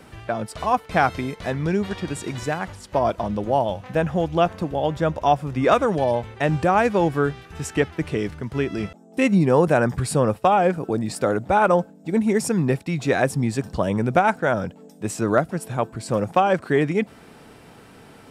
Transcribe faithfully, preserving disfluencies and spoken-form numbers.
Bounce off Cappy and maneuver to this exact spot on the wall. Then hold left to wall jump off of the other wall and dive over to skip the cave completely. Did you know that in Persona five, when you start a battle, you can hear some nifty jazz music playing in the background? This is a reference to how Persona five created the